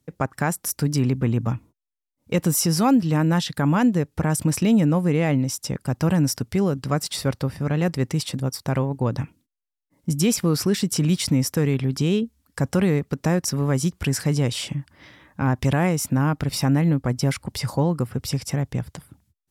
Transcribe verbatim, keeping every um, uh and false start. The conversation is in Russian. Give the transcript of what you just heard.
подкаст студии «Либо-либо». Этот сезон для нашей команды про осмысление новой реальности, которая наступила двадцать четвёртого февраля две тысячи двадцать второго года. Здесь вы услышите личные истории людей, которые пытаются вывозить происходящее, опираясь на профессиональную поддержку психологов и психотерапевтов.